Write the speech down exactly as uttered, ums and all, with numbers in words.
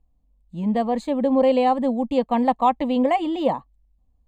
இந்த வருஷ விடுமுறையிலயாவது ஊட்டிய கண்ல காட்டுவீங்களா இல்லையா?